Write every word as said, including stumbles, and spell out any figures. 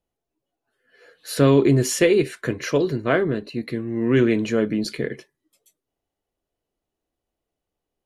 So in a safe, controlled environment, you can really enjoy being scared.